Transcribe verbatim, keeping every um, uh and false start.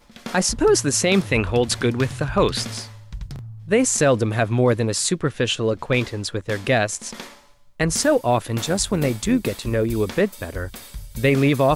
I suppose the same thing holds good with the hosts. They seldom have more than a superficial acquaintance with their guests, and so often just when they do get to know you a bit better, they leave off